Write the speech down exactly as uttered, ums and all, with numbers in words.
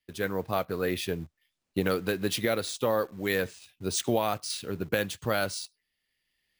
the general population, you know, that, that you got to start with the squats or the bench press.